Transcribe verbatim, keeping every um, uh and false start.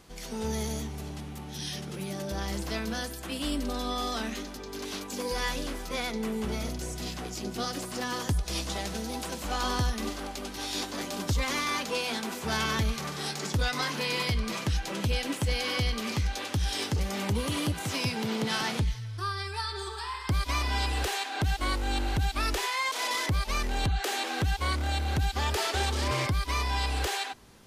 Realize there must be more to life than this. Reaching for the stars, traveling so far, like a dragonfly. Just grab my hand from heaven sent. We need tonight.